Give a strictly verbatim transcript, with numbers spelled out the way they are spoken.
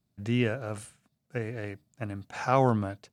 idea of a, a an empowerment